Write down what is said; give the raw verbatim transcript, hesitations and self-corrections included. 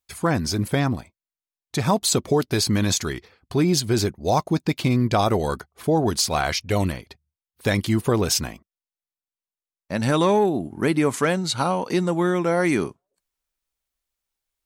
friends, and family. To help support this ministry, please visit walkwiththeking.org forward slash donate. Thank you for listening. And hello, radio friends, how in the world are you?